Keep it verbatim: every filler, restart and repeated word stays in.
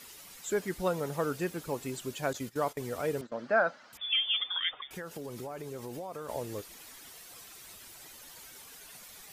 So if you're playing on harder difficulties, which has you dropping your items on death, careful when gliding over water on look.